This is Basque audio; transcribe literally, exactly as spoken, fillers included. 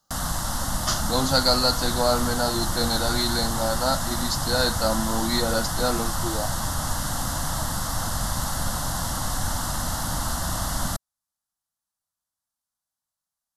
Gauzak aldatzeko ahalmena duten eragileengana iristea eta mugiaraztea lortu da.